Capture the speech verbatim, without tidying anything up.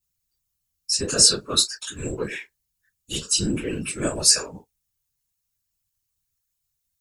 C'est à ce poste qu'il mourut, victime d'une tumeur au cerveau.